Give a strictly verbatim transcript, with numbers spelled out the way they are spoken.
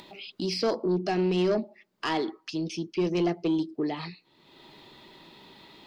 hizo un cameo al principio de la película.